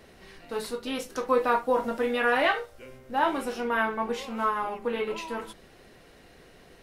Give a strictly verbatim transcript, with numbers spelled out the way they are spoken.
То есть вот есть какой-то аккорд, например, АМ, да, мы зажимаем обычно на укулеле четвертую.